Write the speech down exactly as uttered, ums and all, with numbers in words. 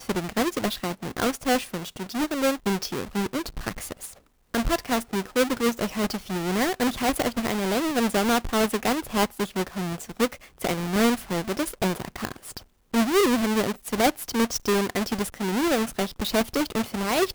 für den grenzüberschreitenden Austausch von Studierenden in Theorie und Praxis. Am Podcast-Mikro begrüßt euch heute Fiona und ich heiße euch nach einer längeren Sommerpause ganz herzlich willkommen zurück zu einer neuen Folge des ELSA-Cast. Im Juli haben wir uns zuletzt mit dem Antidiskriminierungsrecht beschäftigt und vielleicht